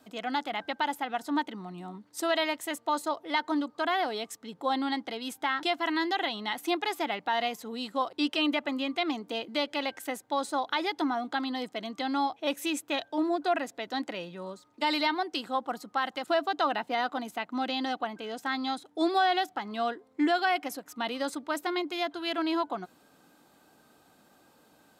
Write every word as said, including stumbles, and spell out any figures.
Metieron a terapia para salvar su matrimonio. Sobre el ex esposo, la conductora de hoy explicó en una entrevista que Fernando Reina siempre será el padre de su hijo y que independientemente de que el ex esposo haya tomado un camino diferente o no, existe un mutuo respeto entre ellos. Galilea Montijo, por su parte, fue fotografiada con Isaac Moreno, de cuarenta y dos años, un modelo español, luego de que su exmarido supuestamente ya tuviera un hijo con otro.